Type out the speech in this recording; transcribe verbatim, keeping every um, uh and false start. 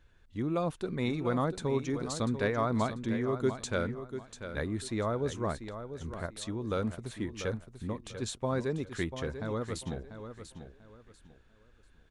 You laughed at me when I told you that someday I might do you a good turn. Now you see I was right, and perhaps you will learn for the future not to despise any creature, however small.